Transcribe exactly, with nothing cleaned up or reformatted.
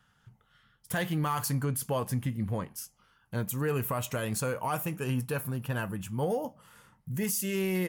taking marks in good spots and kicking points. And it's really frustrating. So I think that he definitely can average more. This year,